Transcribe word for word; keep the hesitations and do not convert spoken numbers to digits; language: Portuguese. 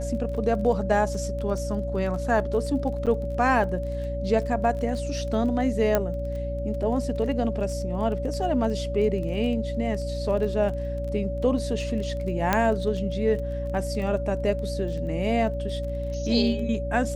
assim, para poder abordar essa situação com ela, sabe? Tô assim um pouco preocupada de acabar até assustando mais ela. Então, assim, tô ligando para a senhora, porque a senhora é mais experiente, né? A senhora já tem todos os seus filhos criados, hoje em dia a senhora tá até com os seus netos. Sim. E, assim,